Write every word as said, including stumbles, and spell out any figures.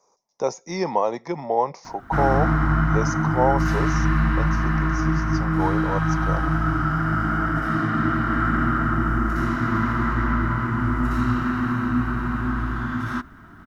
Das ehemalige Montfaucon-les-Crouses entwickelt sich zum neuen Ortskern.